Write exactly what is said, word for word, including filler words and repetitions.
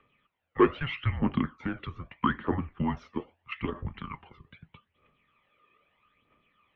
Manche Stimmen und Akzente sind bei Common Voice noch stark unterrepräsentiert.